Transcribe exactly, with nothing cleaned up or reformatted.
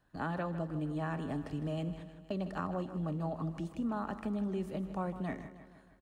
Ng araw bago nangyari ang krimen ay nag-away umano ang biktima at kanyang live-in partner.